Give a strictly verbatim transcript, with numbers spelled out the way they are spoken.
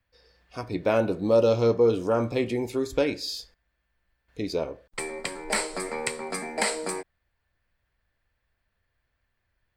Happy band of murder hobos rampaging through space. Peace out.